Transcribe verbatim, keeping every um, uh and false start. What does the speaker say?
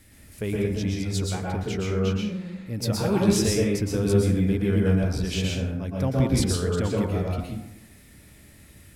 faith in Jesus or back to the church. And so, and so I would just say to those of you that maybe are in that position, like, don't be discouraged, don't give up. Keep